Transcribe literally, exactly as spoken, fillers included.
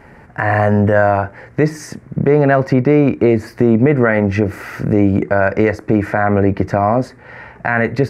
And uh, this, being an L T D, is the mid-range of the uh, E S P family guitars, and it just